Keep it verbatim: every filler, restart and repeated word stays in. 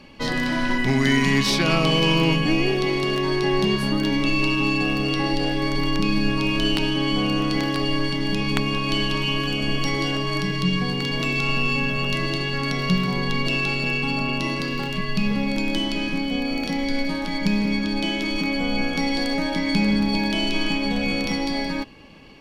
We shall be